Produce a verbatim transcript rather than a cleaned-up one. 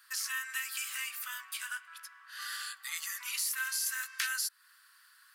زندگی حیفم کرد دیگه نیست دست دست